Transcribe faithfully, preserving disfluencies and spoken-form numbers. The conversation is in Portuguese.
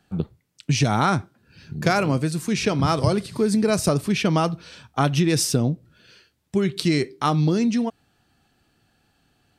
Já. Cara, uma vez eu fui chamado... Olha que coisa engraçada. Fui chamado à direção porque a mãe de um